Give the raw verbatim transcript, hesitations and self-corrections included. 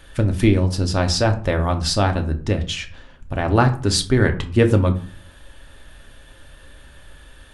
from the fields as I sat there on the side of the ditch, but I lacked the spirit to give them a